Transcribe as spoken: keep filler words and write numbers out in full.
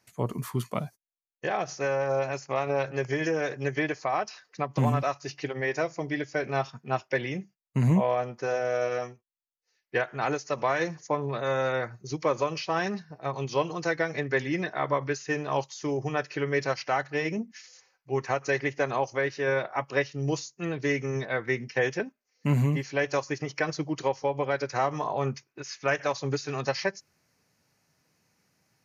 Sport und Fußball. Ja, es, äh, es war eine, eine wilde, eine wilde Fahrt, knapp dreihundertachtzig mhm. Kilometer von Bielefeld nach, nach Berlin. Mhm. Und äh, wir hatten alles dabei, von äh, super Sonnenschein äh, und Sonnenuntergang in Berlin, aber bis hin auch zu hundert Kilometer Starkregen, wo tatsächlich dann auch welche abbrechen mussten wegen äh, wegen Kälte, mhm. die vielleicht auch sich nicht ganz so gut darauf vorbereitet haben und es vielleicht auch so ein bisschen unterschätzt